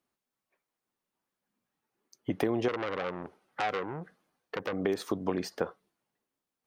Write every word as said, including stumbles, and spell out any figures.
I té un germà gran, Aaron, que també és futbolista.